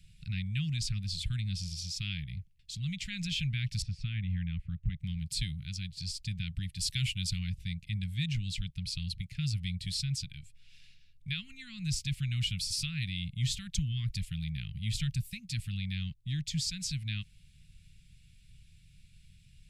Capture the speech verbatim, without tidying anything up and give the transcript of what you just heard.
and I notice how this is hurting us as a society. So let me transition back to society here now for a quick moment too, as I just did that brief discussion as how I think individuals hurt themselves because of being too sensitive. Now when you're on this different notion of society, you start to walk differently now. You start to think differently now. You're too sensitive now.